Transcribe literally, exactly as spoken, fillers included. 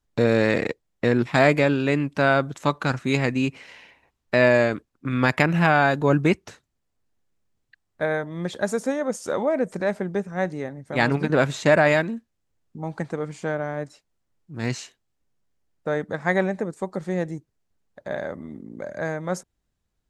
آه، الحاجة اللي انت بتفكر فيها دي آه، مكانها جوه البيت؟ آه مش اساسيه، بس وارد تلاقيها في البيت عادي، يعني فاهم يعني ممكن قصدي. تبقى في الشارع يعني؟ ممكن تبقى في الشارع عادي. ماشي. طيب الحاجه اللي انت بتفكر فيها دي آه آه مثلا